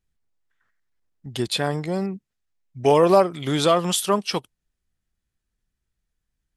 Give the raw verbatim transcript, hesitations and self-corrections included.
Geçen gün bu aralar Louis Armstrong çok